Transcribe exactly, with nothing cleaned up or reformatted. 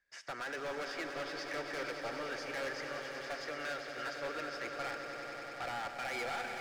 tamales o algo así, entonces creo que le podemos decir a ver si nos, nos hace unas, unas órdenes ahí para, para, para llevar